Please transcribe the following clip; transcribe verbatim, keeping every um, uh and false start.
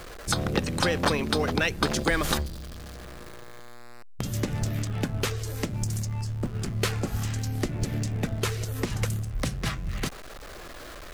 At the crib playing Fortnite with your grandma.